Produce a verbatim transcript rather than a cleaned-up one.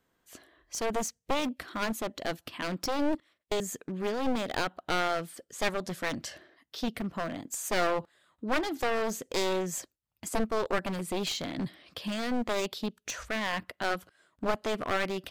So this big concept of counting is really made up of several different key components. So one of those is simple organization. Can they keep track of what they've already